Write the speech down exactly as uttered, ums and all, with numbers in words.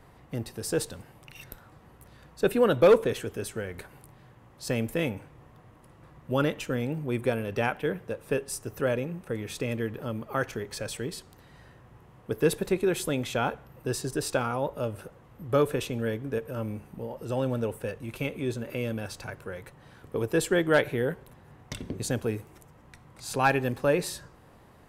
into the system. So if you want to bow fish with this rig, same thing. One inch ring, we've got an adapter that fits the threading for your standard um, archery accessories. With this particular slingshot, this is the style of bow fishing rig that um, well, is the only one that'll fit. You can't use an A M S type rig. But with this rig right here, you simply slide it in place,